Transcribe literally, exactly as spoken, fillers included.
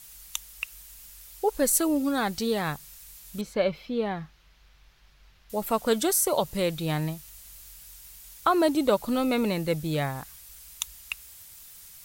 Wopese wo hunu ade a bisa afie a wofa kwadwo se opa aduane amadi dokono memene da bia